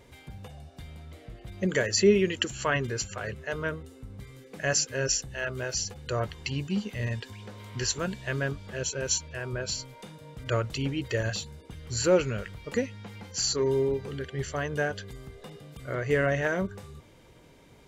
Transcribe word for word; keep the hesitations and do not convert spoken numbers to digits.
And guys, here you need to find this file m m s s m s dot d b and this one m m s s m s dot d b dash Zerner. Okay, so let me find that. Uh, here I have,